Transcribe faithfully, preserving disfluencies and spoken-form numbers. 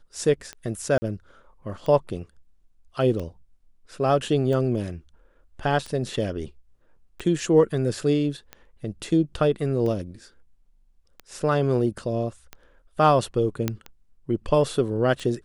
six, and seven are hawking, idle, slouching young men, patched and shabby, too short in the sleeves and too tight in the legs, slimily clothed, foul-spoken, repulsive wretches